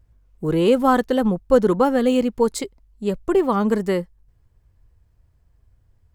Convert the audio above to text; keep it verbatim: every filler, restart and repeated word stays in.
ஒரே வாரத்துல முப்பது ரூபா விலை ஏறிப் போச்சு, எப்படி வாங்குறது?